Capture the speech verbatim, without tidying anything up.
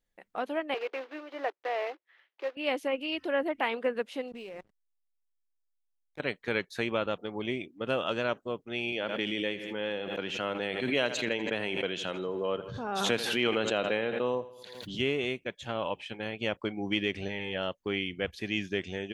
और थोड़ा नेगेटिव भी मुझे लगता है, क्योंकि ऐसा है कि थोड़ा सा टाइम कंजप्शन भी है। करेक्ट करेक्ट, सही बात आपने बोली। मतलब अगर आपको अपनी आप डेली लाइफ में परेशान है, क्योंकि आज के टाइम पे हैं ही परेशान लोग और हाँ। स्ट्रेस फ्री होना चाहते हैं, तो ये एक अच्छा ऑप्शन है कि आप कोई मूवी देख लें या आप कोई वेब सीरीज देख लें